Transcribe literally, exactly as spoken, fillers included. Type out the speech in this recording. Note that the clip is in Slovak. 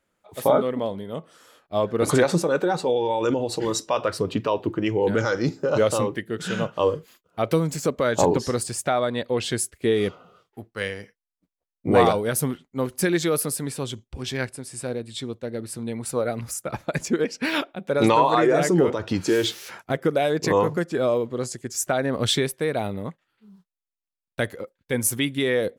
Asi Fakt? normálny, no. Ale proste... Ja som sa netriasol, ale nemohol som len spať, tak som čítal tú knihu o ja, behaní. Ja som ty kokšo, no. Ale... A to som ti chcel povedať, ale... že to proste stávanie o šestke je úplne... Wow, ja som, no celý život som si myslel, že bože, ja chcem si zariadiť život tak, aby som nemusel ráno vstávať, vieš. A teraz no a ja ako, som bol taký tiež. Ako najväčšia no. kokoti, alebo proste keď vstanem o šiestej ráno, tak ten zvyk je